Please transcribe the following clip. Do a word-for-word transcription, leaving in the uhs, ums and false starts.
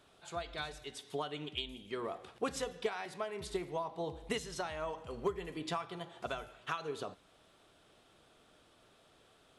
That's right guys, it's flooding in Europe. What's up guys, my name's Dave Wapple, this is I O, and we're going to be talking about how there's a